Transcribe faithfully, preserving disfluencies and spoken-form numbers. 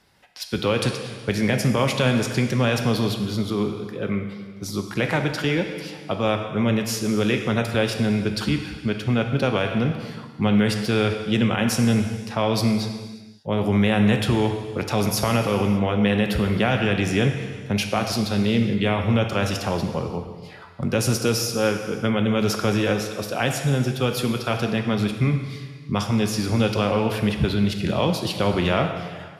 Das bedeutet, bei diesen ganzen Bausteinen, das klingt immer erstmal so ein bisschen so, ähm, das sind so Kleckerbeträge, aber wenn man jetzt überlegt, man hat vielleicht einen Betrieb mit hundert Mitarbeitenden und man möchte jedem Einzelnen tausend Euro mehr netto oder eintausendzweihundert Euro mehr netto im Jahr realisieren, dann spart das Unternehmen im Jahr hundertdreißigtausend Euro. Und das ist das, wenn man immer das quasi als, aus der einzelnen Situation betrachtet, denkt man sich, hm, machen jetzt diese hundertdrei Euro für mich persönlich viel aus? Ich glaube ja.